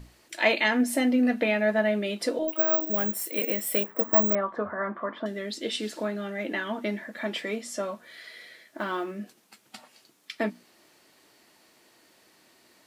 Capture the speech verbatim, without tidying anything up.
I am sending the banner that I made to Olga once it is safe to send mail to her. Unfortunately, there's issues going on right now in her country, so um, I'm